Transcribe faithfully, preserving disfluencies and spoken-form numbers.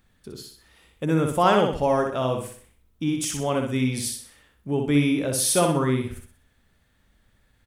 And then the final part of each one of these will be a summary